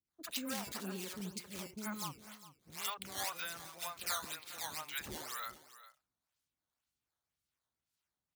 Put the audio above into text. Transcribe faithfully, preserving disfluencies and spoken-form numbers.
Directly per month. Not more than one thousand four hundred euro.